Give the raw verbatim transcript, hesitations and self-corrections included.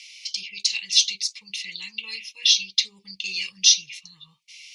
Die Hütte als Stützpunkt für Langläufer, Skitourengeher und Skifahrer.